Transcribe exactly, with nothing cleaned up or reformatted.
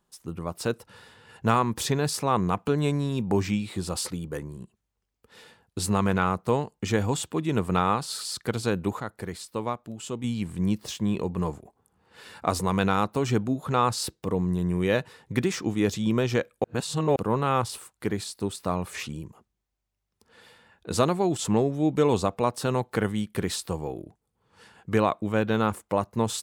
dvacet nám přinesla naplnění božích zaslíbení. Znamená to, že Hospodin v nás skrze Ducha Kristova působí vnitřní obnovu. A znamená to, že Bůh nás proměňuje, když uvěříme, že on pro nás v Kristu stal vším. Za novou smlouvu bylo zaplaceno krví Kristovou. Byla uvedena v platnost